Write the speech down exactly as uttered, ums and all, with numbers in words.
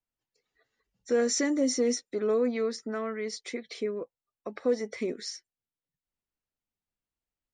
The sentences below use non-restrictive appositives.